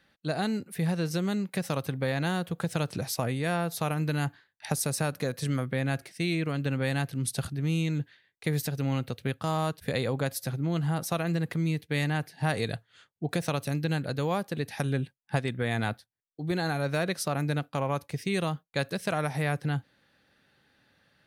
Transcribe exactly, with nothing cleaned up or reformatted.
لأن في هذا الزمن كثرت البيانات وكثرت الإحصائيات، صار عندنا حساسات قاعدة تجمع بيانات كثير، وعندنا بيانات المستخدمين كيف يستخدمون التطبيقات، في أي أوقات يستخدمونها، صار عندنا كمية بيانات هائلة، وكثرت عندنا الأدوات اللي تحلل هذه البيانات، وبناء على ذلك صار عندنا قرارات كثيرة قاعدة تأثر على حياتنا.